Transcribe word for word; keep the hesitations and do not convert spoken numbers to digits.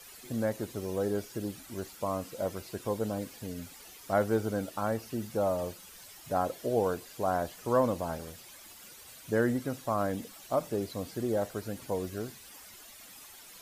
connected to the latest city response efforts to COVID nineteen by visiting icgov dot org slash coronavirus. There you can find updates on city efforts and closures,